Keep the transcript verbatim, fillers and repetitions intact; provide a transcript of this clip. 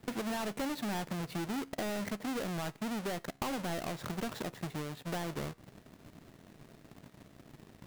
Ik wil nader kennis maken met jullie. Uh, Gertrude en Mark, jullie werken allebei als gedragsadviseurs bij de